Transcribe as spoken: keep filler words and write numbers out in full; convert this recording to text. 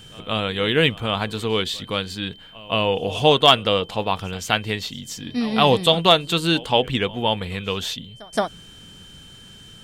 呃，有一任女朋友，她就是会有习惯是，呃，我后段的头发可能三天洗一次，然后、嗯啊、我中段就是头皮的部分，我每天都洗。